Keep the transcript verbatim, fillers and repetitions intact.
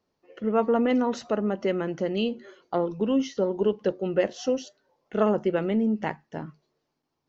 Probablement els permeté mantenir el gruix del grup de conversos relativament intacte.